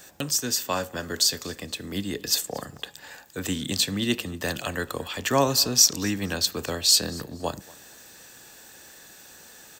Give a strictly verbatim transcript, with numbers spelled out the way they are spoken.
Once this five-membered cyclic intermediate is formed, the intermediate can then undergo hydrolysis, leaving us with our C Y N one.